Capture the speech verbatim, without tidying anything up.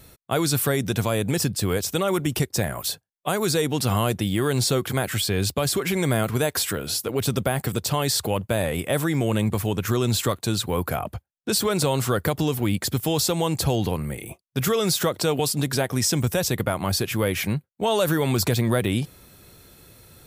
I was afraid that if I admitted to it, then I would be kicked out. I was able to hide the urine-soaked mattresses by switching them out with extras that were to the back of the Thai squad bay every morning before the drill instructors woke up. This went on for a couple of weeks before someone told on me. The drill instructor wasn't exactly sympathetic about my situation. While everyone was getting ready,